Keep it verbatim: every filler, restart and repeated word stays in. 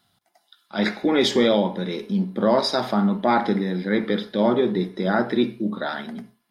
Alcune sue opere in prosa fanno parte del repertorio dei teatri ucraini.